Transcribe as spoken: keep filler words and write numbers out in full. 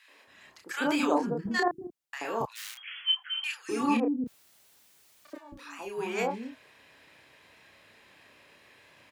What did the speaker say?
그런데 여기서 맨날요. 의혹이 바이오에